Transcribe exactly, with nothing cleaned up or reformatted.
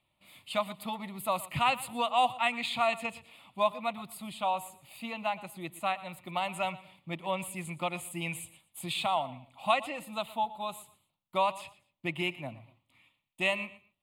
Ich hoffe, Tobi, du bist aus Karlsruhe auch eingeschaltet, wo auch immer du zuschaust. Vielen Dank, dass du dir Zeit nimmst, gemeinsam mit uns diesen Gottesdienst zu schauen. Heute ist unser Fokus Gott begegnen. Denn